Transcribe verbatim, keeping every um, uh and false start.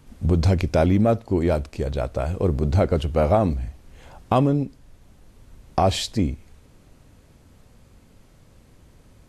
बुद्धा की तालीमात को याद किया जाता है और बुद्धा का जो पैगाम है, अमन, आश्ती,